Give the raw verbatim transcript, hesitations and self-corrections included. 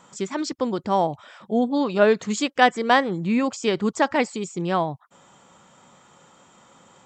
시 삼십 분부터 오후 열두 시까지만 뉴욕시에 도착할 수 있으며